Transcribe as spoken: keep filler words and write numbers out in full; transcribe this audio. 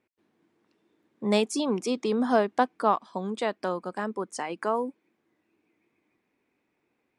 你知唔知點去北角孔雀道嗰間缽仔糕